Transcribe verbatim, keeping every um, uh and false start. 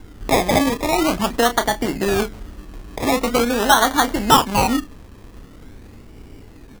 แต่เรื่องนี้ก็ได้เห็นทำตัวปกติดีเลยจะไปรู้หรอว่าเขาถึงแบบนั้น